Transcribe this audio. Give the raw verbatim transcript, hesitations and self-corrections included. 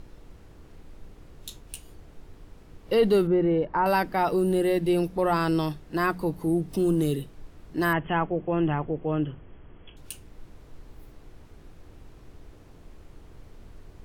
Edobere alaka unere dị mkpụrụ anọ n'akụkụ ukwu unere na-acha akwụkwọ ndụ akwụkwọ ndụ.